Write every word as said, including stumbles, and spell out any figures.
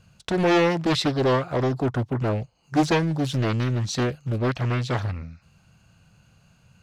टम'आ बैसोगोरा आरो गथ'फोरनाव गोजां गुजुनायनि मोनसे नुबाय थानाय जाहोन।